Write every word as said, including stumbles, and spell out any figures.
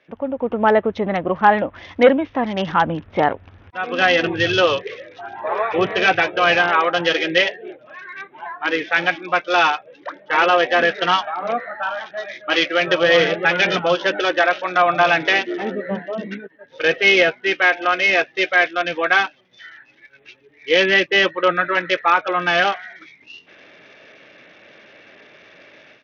పదకొండు కుటుంబాలకు చెందిన గృహాలను నిర్మిస్తారని హామీ ఇచ్చారు. దాదాపుగా ఎనిమిది ఇళ్లు పూర్తిగా దగ్ధం అవడం జరిగింది. మరి సంఘటన పట్ల చాలా విచారిస్తున్నాం. మరి ఇటువంటి సంఘటనలు భవిష్యత్తులో జరగకుండా ఉండాలంటే ప్రతి ఎస్సీ పేటలోని ఎస్టీ పేటలోని కూడా ఏదైతే ఇప్పుడు ఉన్నటువంటి పాకలు ఉన్నాయో